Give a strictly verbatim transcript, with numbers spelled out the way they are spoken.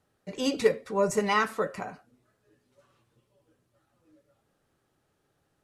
Egypt was in Africa.